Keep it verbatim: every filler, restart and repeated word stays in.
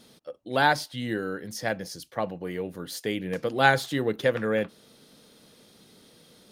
last year, and sadness is probably overstating it, but last year with Kevin Durant